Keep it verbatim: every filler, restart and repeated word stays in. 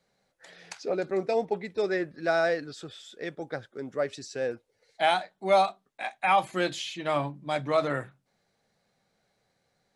So, le preguntaba un poquito de la, sus épocas en Drive She Said. Uh, well, Al Fritsch, you know, my brother,